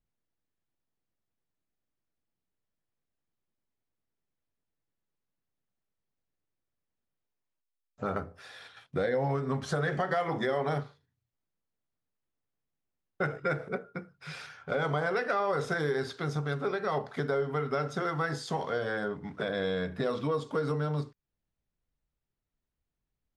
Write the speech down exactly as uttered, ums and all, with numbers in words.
Daí eu não precisa nem pagar aluguel, né? É, mas é legal, esse, esse pensamento é legal, porque daí, na verdade, você vai só, é, é, ter as duas coisas ao mesmo